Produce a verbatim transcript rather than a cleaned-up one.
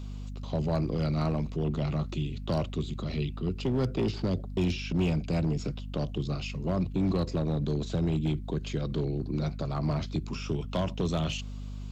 ha van olyan állampolgár, aki tartozik a helyi költségvetésnek, és milyen természetű tartozása van, ingatlanadó, személygépkocsi adó, nem talán más típusú tartozás.